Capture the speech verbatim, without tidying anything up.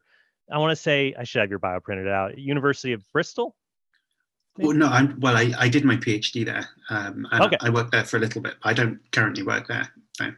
I want to say, I should have your bio printed out, University of Bristol? Well, no, I'm, well, I, I did my PhD there. Um, and okay. I worked there for a little bit. I don't currently work there. No.